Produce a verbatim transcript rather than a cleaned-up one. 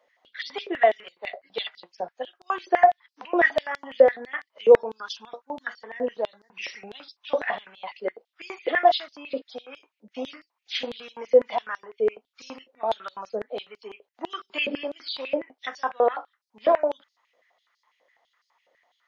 kritik bir vəziyyətə gətirib çatdırır. O yüzden bu məsələnin üzərinə yoğunlaşmaq, bu məsələnin üzərinə düşünmək çox əhəmiyyətlidir. Biz həmişə deyirik ki, dil kimliyimizin təməlidir, dil varlığımızın evidir. Bu dediğimiz şeyin acaba ne olduğunu